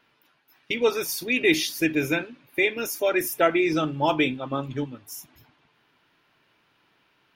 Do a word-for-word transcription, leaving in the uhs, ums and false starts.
He was a Swedish citizen famous for his studies on mobbing among humans.